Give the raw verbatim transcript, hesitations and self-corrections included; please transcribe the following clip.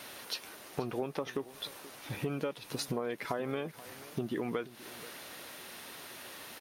und runterschluckt, verhindert, dass neue Keime in die Umwelt